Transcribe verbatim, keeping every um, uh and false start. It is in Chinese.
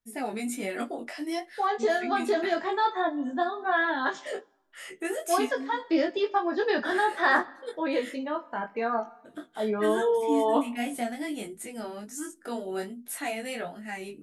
在我面前，然后我看见完全完全没有看到他，你知道吗？可是我一直看别的地方，我就没有看到他，我眼睛要傻掉了。哎呦！可是其实你刚才讲那个眼镜哦，就是跟我们猜的内容还